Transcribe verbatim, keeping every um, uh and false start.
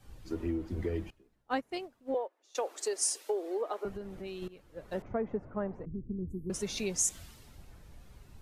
that he was engaged in. I think what shocked us all, other than the atrocious crimes that he committed, was the sheer